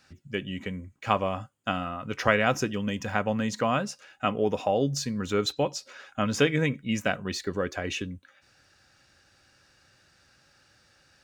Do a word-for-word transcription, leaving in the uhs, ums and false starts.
that you can cover uh, the trade outs that you'll need to have on these guys um, or the holds in reserve spots. Um, the second thing is that risk of rotation.